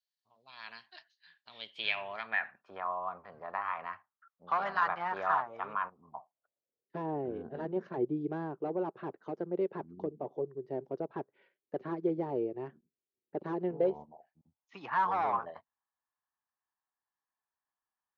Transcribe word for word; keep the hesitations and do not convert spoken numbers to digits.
เพราะว่านะ ต้องไปเจียว ต้องแบบเจียวมันถึงจะได้นะ เพราะไอ้ร้านเนี้ยขาย น้ำมันออก ใช่ อืม ร้านนี้ขายดีมาก แล้วเวลาผัดเขาจะไม่ได้ผัดอืคนต่อม คนคุณแชมป์ เขาจะผัดกระทะใหญ่ ๆ อะนะ กระทะหนึ่งได้ อ๋อ สี่ห้า ห่อ เริ่ม อะ เลย